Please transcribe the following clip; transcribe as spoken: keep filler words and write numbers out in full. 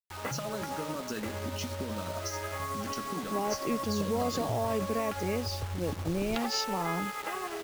Całe zgromadzenie ucichło naraz, wyczekując... Wat u ten boze ooi bret is, wordt meer zwaan.